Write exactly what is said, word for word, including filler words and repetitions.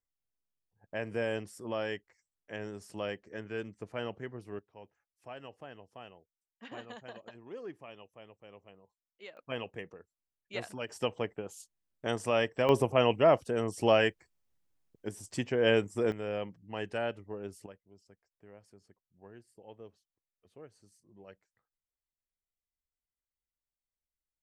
And then it's like, and it's like, and then the final papers were called final, final, final, final, final, and really final, final, final, final, yeah, final paper. Yeah, it's like stuff like this, and it's like that was the final draft, and it's like, it's this teacher, and and um, my dad was like, was like, they were asking, like, where's all the sources, like.